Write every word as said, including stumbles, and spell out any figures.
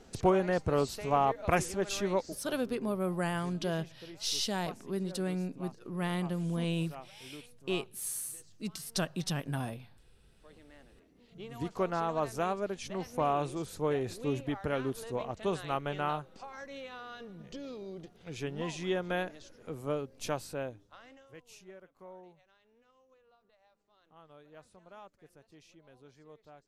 Spojené proroctvá presvedčivo. Sort of a bit more of a rounder shape when you're doing with random weave. It's you just don't you don't know. Vykonáva záverečnú fázu svojej služby pre ľudstvo. A to znamená, že nežijeme v čase večierkov. Áno, ja som rád, keď sa tešíme zo života,